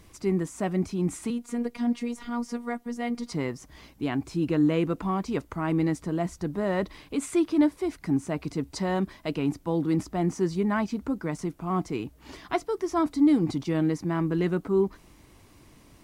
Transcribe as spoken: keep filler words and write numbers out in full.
In the seventeen seats in the country's House of Representatives. The Antigua Labour Party of Prime Minister Lester Bird is seeking a fifth consecutive term against Baldwin Spencer's United Progressive Party. I spoke this afternoon to journalist Mamba Liverpool.